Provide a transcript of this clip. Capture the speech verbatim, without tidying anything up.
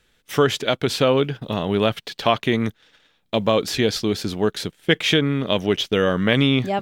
first episode, uh, we left talking about C S. Lewis's works of fiction, of which there are many. Yep.